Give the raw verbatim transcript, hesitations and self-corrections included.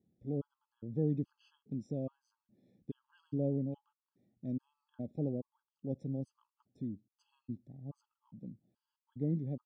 deployed them at a very different shape and size. They're really low in orbit, and uh, follow up with lots and lots of them, to ten thousand of them. We're going to have